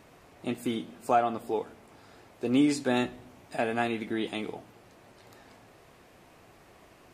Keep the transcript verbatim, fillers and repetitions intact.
and feet flat on the floor. The knees bent at a ninety degree angle.